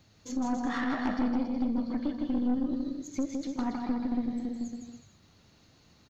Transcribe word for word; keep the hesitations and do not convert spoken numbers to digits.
Swagaha attended Democratic Union sixth Party conferences.